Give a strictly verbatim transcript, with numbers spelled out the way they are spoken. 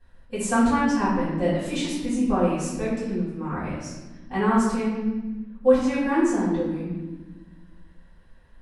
It sometimes happened that officious busybodies spoke to him of Marius, and asked him, "What is your grandson doing?"